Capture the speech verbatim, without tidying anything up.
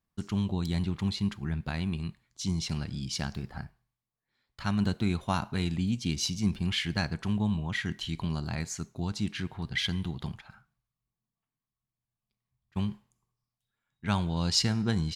中国研究中心主任白明进行了以下对谈。他们的对话为理解习近平时代的中国模式提供了来自国际智库的深度洞察。中，让我先问一